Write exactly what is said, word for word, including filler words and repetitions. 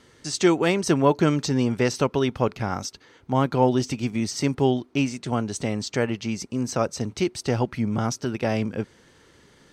This is Stuart Weems and welcome to the Investopoly podcast. My goal is to give you simple, easy to understand strategies, insights and tips to help you master the game of